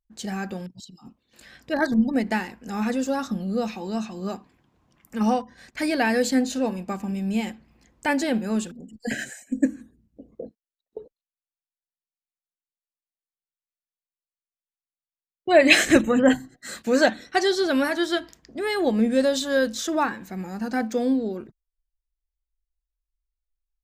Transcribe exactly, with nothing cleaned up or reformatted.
其他东西吗？对，他什么都没带，然后他就说他很饿，好饿，好饿。然后他一来就先吃了我们一包方便面，但这也没有什么，对，不是不是，他就是什么，他就是因为我们约的是吃晚饭嘛，他他中午